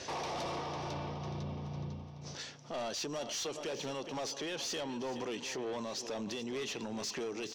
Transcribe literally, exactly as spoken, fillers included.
семнадцать часов пять минут в Москве. Всем добрый, чего у нас там, день, вечер, но в Москве уже